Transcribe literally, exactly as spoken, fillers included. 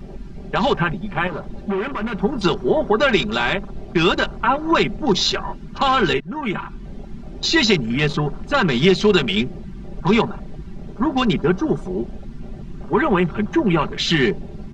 然后他离开了，有人把那童子活活的领来，得的安慰不小。哈利路亚！谢谢你，耶稣，赞美耶稣的名。朋友们，如果你得祝福，我认为很重要的是，